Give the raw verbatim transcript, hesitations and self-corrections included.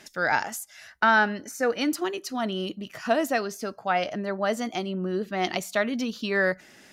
for us. Um, so in twenty twenty, because I was so quiet and there wasn't any movement, I started to hear